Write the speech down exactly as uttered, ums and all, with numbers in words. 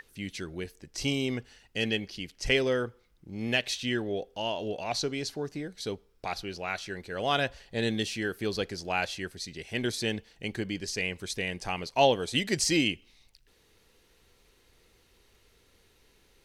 future with the team. And then Keith Taylor next year will uh, will also be his fourth year, so possibly his last year in Carolina. And then this year it feels like his last year for C J Henderson, and could be the same for Stan Thomas Oliver. So you could see